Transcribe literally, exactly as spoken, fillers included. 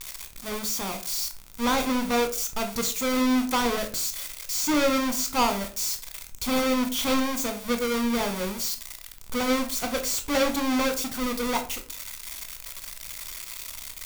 themselves. Lightning bolts of destroying violets, searing scarlets, tearing chains of withering yellows, globes of exploding multicolored electric